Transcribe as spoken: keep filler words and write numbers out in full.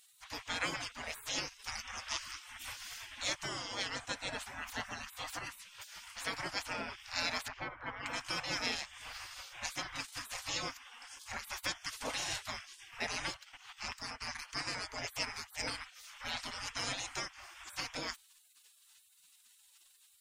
preparó una colección para proteger. Y esto obviamente tiene su reflejo en esta frase. Yo creo que es un aderezo complementario de ejemplos sucesivos a los efectos jurídicos de Bonnet en cuanto al respaldo de la colección nacional. En el comunicado delito